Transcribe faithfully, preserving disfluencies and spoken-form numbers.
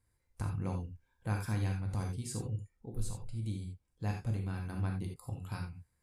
ต่ำลงราคายางมะตอยที่สูงอุปสงค์ที่ดีและปริมาณน้ำมันดิบคงคลัง